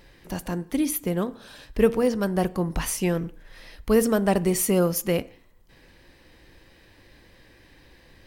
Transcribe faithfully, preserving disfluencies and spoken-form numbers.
Estás tan triste, ¿no? Pero puedes mandar compasión, puedes mandar deseos de